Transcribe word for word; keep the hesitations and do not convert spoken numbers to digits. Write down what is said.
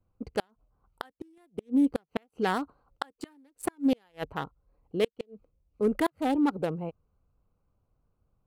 کا عطیہ دینے کا فیصلہ اچانک سامنے آیا تھا، لیکن ان کا خیر مقدم ہے۔